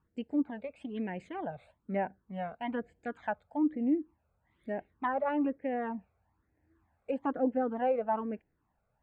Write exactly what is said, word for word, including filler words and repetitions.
die contradictie in mijzelf. Ja, ja. En dat, dat gaat continu. Ja. Maar uiteindelijk uh, is dat ook wel de reden waarom ik